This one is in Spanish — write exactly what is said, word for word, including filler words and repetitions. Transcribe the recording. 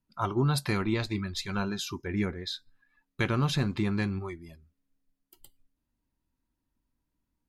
algunas teorías dimensionales superiores, pero no se entienden muy bien.